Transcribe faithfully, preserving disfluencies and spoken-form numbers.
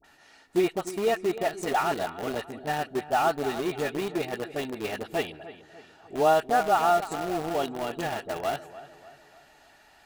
في تصفيات كأس العالم والتي انتهت بالتعادل الإيجابي بهدفين بهدفين. وتابع سموه المواجهة